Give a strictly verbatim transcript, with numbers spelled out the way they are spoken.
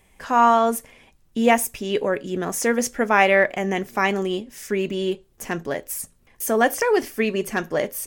calls, E S P or email service provider, and then finally freebie templates. So let's start with freebie templates.